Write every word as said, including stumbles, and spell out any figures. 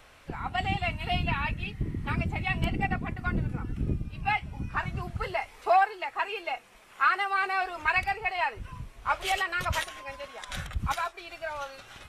அவலையில நிலையில ஆகி நாங்க சரியா நெருக்கத்தை பட்டு கொண்டு இருக்கிறோம். இப்ப கறிக்கு உப்பு இல்ல, சோறு இல்ல, கறி இல்ல, ஆனமான ஒரு மரக்கறி கிடையாது. அப்படியெல்லாம் நாங்க பட்டுருக்கோம் சரியா. அப்ப அப்படி இருக்கிற ஒரு